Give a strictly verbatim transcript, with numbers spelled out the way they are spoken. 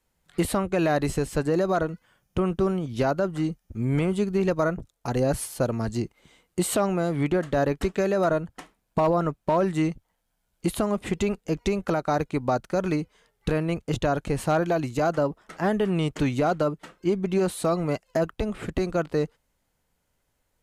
इस सॉन्ग के लिरिक्स से सजेले बारन टुनटुन यादव जी, म्यूजिक दिले बारन आर्या शर्मा जी। इस सॉन्ग में वीडियो डायरेक्टिंग कैले बारन पवन पॉल जी। इस सॉन्ग में फिटिंग एक्टिंग कलाकार की बात कर ली trending star Khesari Lal Yadav and Neetu Yadav. ये वीडियो सॉन्ग में एक्टिंग फिटिंग करते